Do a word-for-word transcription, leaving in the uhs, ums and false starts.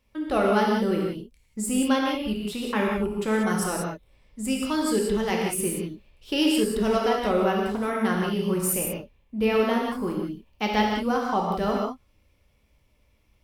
তৰোৱাল লৈ, যি মানে পিতৃ আৰু পুত্ৰৰ মাজত যিখন যুদ্ধ লাগিছিল, সেই যুদ্ধ লগা তৰোৱালখনৰ নামেই হৈছে দেওলাংখুই, এটা তিৱা শব্দ